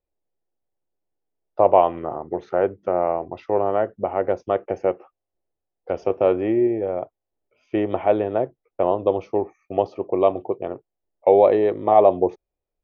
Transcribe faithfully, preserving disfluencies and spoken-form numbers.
طبعا بورسعيد آه، مشهورة هناك بحاجة اسمها الكاساتا. الكاساتا دي آه، في محل هناك، تمام، ده مشهور في مصر كلها من كتر يعني، هو ايه، معلم بورسعيد.